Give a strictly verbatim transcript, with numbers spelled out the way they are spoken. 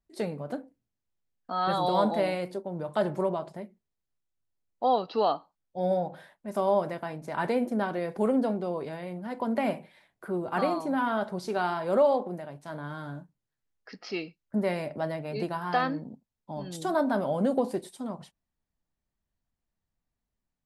중이거든? 아, 그래서 어, 어. 너한테 조금 몇 가지 물어봐도 돼? 어, 좋아. 어, 그래서 내가 이제 아르헨티나를 보름 정도 여행할 건데, 그 어, 아르헨티나 도시가 여러 군데가 있잖아. 그치. 근데 만약에 네가 일단, 한, 어, 음, 추천한다면 어느 곳을 추천하고 싶어?